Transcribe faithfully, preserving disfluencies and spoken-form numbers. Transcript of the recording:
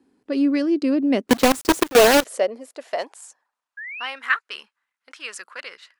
But you really do admit the justice of what I have said in his defense? I am happy, and he is acquitted.